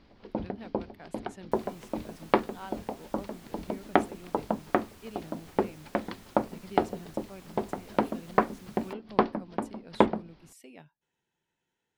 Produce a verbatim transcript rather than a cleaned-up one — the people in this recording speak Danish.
på den her podcast eksempelvis, eller som generelt går op i og dyrker selvudvikling et eller andet plan, der kan de altså have tilbøjelighed til at falde ned i sådan et hul, hvor vi kommer til at psykologisere